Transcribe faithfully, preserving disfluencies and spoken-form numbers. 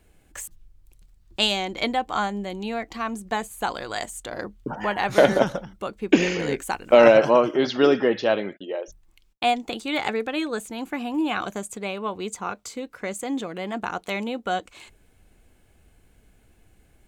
and end up on the New York Times bestseller list or whatever book people get really excited about. All right. Well, it was really great chatting with you guys. And thank you to everybody listening for hanging out with us today while we talked to Chris and Jordan about their new book.